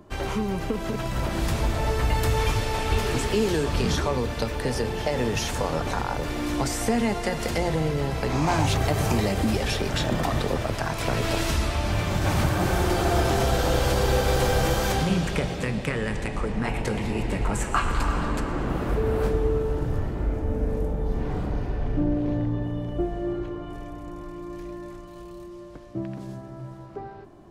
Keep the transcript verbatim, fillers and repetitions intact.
Az élők és halottak között erős fal áll. A szeretet ereje, vagy más efféle hülyeség sem hatolhat át rajta. Mindketten kelletek, hogy megtörjétek az átlagot.